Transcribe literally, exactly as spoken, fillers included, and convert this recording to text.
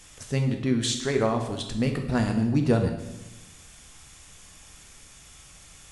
The thing to do straight off was to make a plan, and we done it.